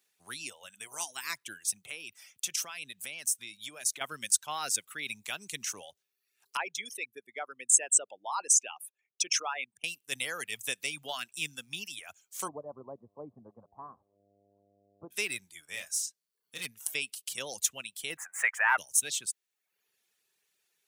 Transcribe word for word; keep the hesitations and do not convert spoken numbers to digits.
real, and they were all actors and paid to try and advance the U S government's cause of creating gun control. I do think that the government sets up a lot of stuff to try and paint the narrative that they want in the media for whatever legislation they're going to pass. But they didn't do this. They didn't fake kill twenty kids and six adults. That's just